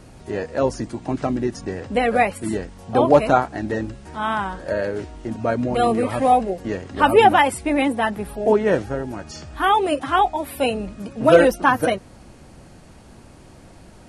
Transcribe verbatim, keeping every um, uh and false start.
Yeah, else it will contaminate the the rest. Uh, yeah, the okay. water, and then ah. uh, in, by morning there will be trouble. Have, yeah. Have you ever more. experienced that before? Oh yeah, very much. How many? How often when very, you started?